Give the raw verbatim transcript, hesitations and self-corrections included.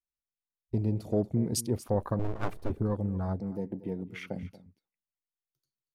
In den Tropen ist ihr Vorkommen auf die höheren Lagen der Gebirge beschränkt.